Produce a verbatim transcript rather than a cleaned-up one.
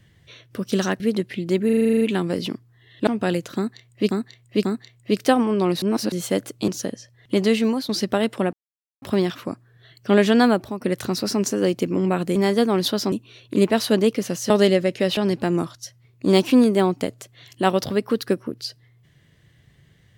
pour qu'il raconte depuis le début de l'invasion. Là, on parle des trains. Victor monte dans le soixante-dix-sept et seize. Les deux jumeaux sont séparés pour la première fois. Quand le jeune homme apprend que le train soixante-seize a été bombardé, Nadia dans le soixante-dix, il est persuadé que sa sœur de l'évacuation n'est pas morte. Il n'a qu'une idée en tête, la retrouver coûte que coûte.